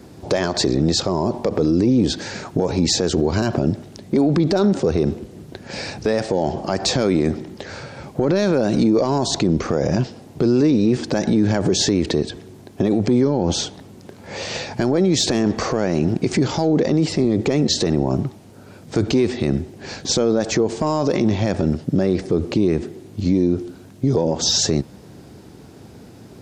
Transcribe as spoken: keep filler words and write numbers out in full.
doubted in his heart, but believes what he says will happen, it will be done for him. Therefore, I tell you, whatever you ask in prayer, believe that you have received it, and it will be yours. And when you stand praying, if you hold anything against anyone, forgive him, so that your Father in heaven may forgive you your sin.